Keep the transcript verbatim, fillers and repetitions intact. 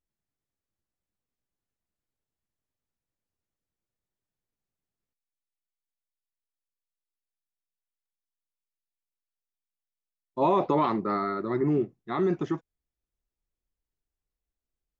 اه طبعا، ده ده مجنون يا عم. انت شفت